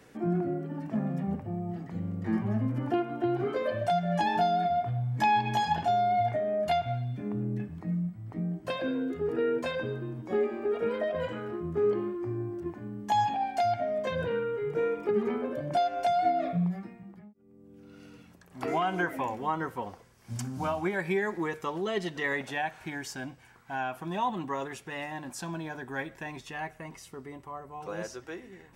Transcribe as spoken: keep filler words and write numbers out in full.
Wonderful, wonderful. Well, we are here with the legendary Jack Pearson uh, from the Allman Brothers Band and so many other great things. Jack, thanks for being part of all Glad this. Glad to be here.